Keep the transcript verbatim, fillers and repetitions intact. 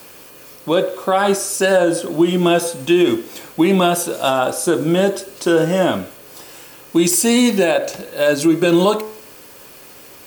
What Christ says we must do. We must uh, submit to Him. We see that as we've been looking